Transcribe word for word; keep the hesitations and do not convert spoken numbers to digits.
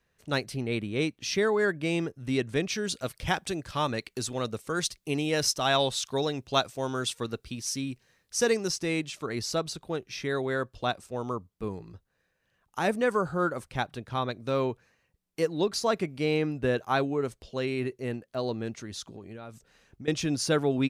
nineteen eighty-eight, shareware game The Adventures of Captain Comic is one of the first N E S-style scrolling platformers for the P C, setting the stage for a subsequent shareware platformer boom. I've never heard of Captain Comic, though it looks like a game that I would have played in elementary school. You know, I've mentioned several weeks